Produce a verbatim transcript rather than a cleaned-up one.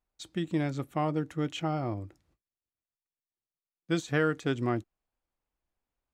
speaking as a father to a child. This heritage, my